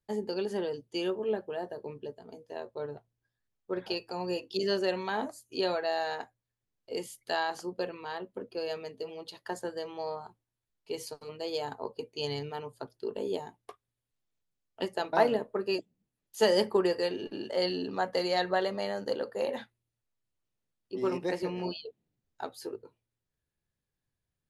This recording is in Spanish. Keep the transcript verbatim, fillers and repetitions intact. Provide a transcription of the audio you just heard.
siento que le salió el tiro por la culata, completamente de acuerdo. Porque como que quiso hacer más y ahora está súper mal porque obviamente muchas casas de moda que son de allá o que tienen manufactura allá están Claro. pailas porque se descubrió que el, el material vale menos de lo que era y por Y un precio deje- muy absurdo.